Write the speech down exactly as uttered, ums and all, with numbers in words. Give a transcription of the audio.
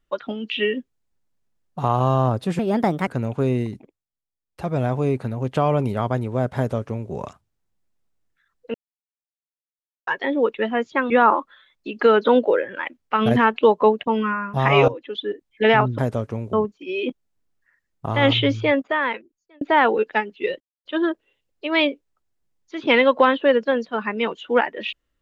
我通知。啊，就是原本他可能会，他本来会可能会招了你，然后把你外派到中国。吧，但是我觉得他像要一个中国人来帮来他做沟通啊，还啊，有就是资料嗯，收派到中国。收集。但啊，是现在现在我感觉就是因为之前那个关税的政策还没有出来的时候。